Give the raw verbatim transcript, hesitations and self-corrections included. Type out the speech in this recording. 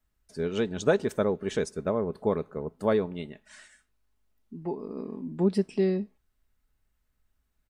Женя, ждать ли второго пришествия? Давай вот коротко, вот твое мнение. Б- будет ли...